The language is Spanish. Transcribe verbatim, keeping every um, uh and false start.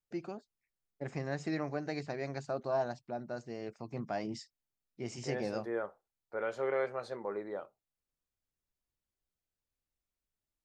picos, al final se dieron cuenta que se habían gastado todas las plantas del fucking país. Y así se Tiene quedó. sentido. Pero eso creo que es más en Bolivia.